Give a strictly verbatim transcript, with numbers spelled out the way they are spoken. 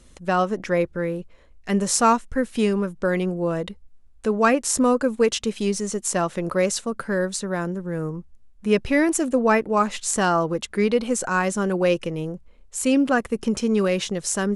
velvet drapery, and the soft perfume of burning wood, the white smoke of which diffuses itself in graceful curves around the room. The appearance of the whitewashed cell which greeted his eyes on awakening seemed like the continuation of some